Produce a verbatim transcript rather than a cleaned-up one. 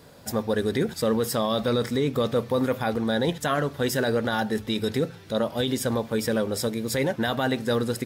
मा परेको थियो। सर्वोच्च अदालतले गत पन्ध्र फागुनमा नै चाँडो फैसला गर्न आदेश दिएको थियो, तर अहिलेसम्म फैसला हुन सकेको छैन। नाबालिग जबरजस्ती